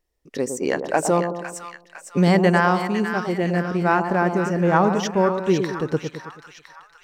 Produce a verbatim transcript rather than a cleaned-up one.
interessiert. Also, wir haben dann auch vielfach in den Privatradios haben wir auch den Sport berichtet.